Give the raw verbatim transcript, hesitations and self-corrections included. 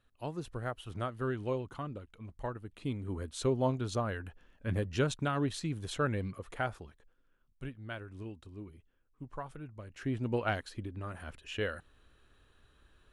All this perhaps was not very loyal conduct on the part of a king who had so long desired, and had just now received the surname of Catholic, but it mattered little to Louis, who profited by treasonable acts he did not have to share.